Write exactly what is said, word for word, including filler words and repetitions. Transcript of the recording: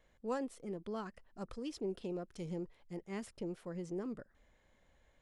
Once in a block, a policeman came up to him and asked him for his number.